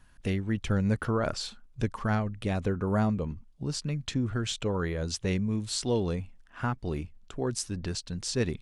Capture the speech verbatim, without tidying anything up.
They returned the caress. The crowd gathered around them, listening to her story as they moved slowly, happily, towards the distant city.